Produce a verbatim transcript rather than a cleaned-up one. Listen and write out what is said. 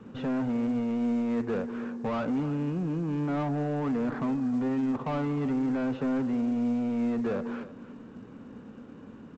شهيد وإنه لحب الخير لشديد